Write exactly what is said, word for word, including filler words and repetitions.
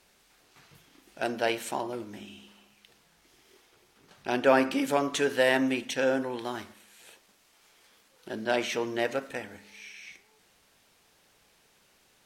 and they follow me. And I give unto them eternal life, and they shall never perish,